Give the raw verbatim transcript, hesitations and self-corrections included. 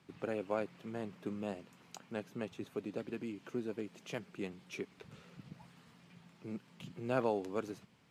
Bray Wyatt man to man. Next match is for the W W E Cruiserweight Championship. N Neville versus